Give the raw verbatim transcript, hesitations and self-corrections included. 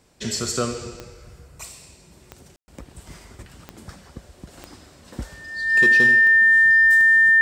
system. Kitchen.